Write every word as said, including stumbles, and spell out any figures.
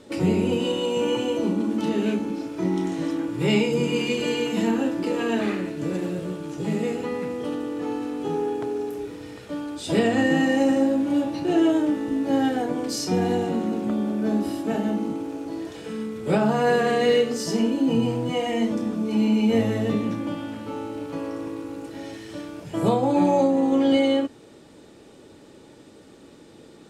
Angels may have gathered there, cherubim and seraphim rising in the air. Only